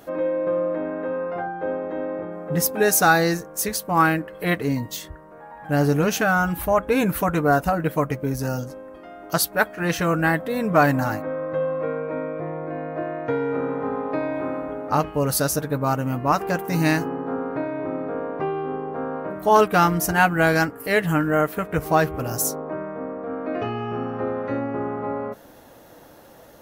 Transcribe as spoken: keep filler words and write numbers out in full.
Display size six point eight inch. Resolution fourteen forty by thirty forty pixels. Aspect ratio nineteen by nine. अब processor के बारे में बात करते हैं। Qualcomm Snapdragon eight fifty-five plus.